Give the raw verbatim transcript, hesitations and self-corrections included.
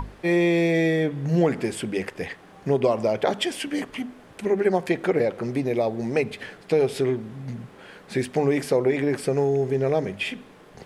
E multe subiecte, nu doar de acest. Acest subiect e problema fiecăruia. Când vine la un meci, stă eu să-l, să-i spun lui X sau lui Y să nu vină la meci. Și